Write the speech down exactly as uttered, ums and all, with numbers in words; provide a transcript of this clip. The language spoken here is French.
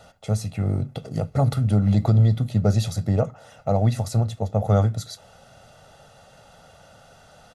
Tu vois, c'est que t- il y a plein de trucs de l'économie et tout qui est basé sur ces pays-là. Alors oui, forcément, tu penses pas à première vue parce que